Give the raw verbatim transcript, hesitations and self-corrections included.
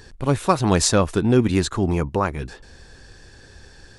but I flatter myself that nobody has called me a blackguard.